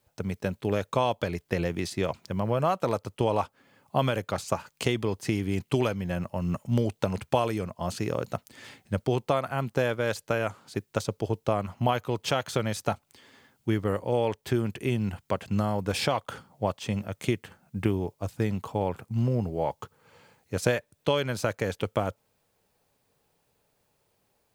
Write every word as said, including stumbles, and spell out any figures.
että miten tulee kaapelitelevisio. Ja mä voin ajatella, että tuolla Amerikassa cable T V:n tuleminen on muuttanut paljon asioita. Ja puhutaan M T V:stä ja sitten tässä puhutaan Michael Jacksonista. We were all tuned in, but now the shock watching a kid do a thing called moonwalk. Ja se toinen säkeistö päättyy